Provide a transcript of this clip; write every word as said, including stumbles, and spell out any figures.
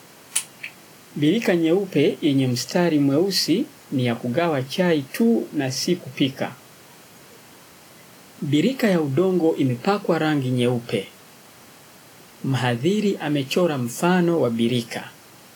Birika nyeupe yenye mstari mweusi ni ya kugawa chai tu na si kupika. Birika ya udongo imepakwa rangi nyeupe. Mhadhiri amechora mfano wa birika.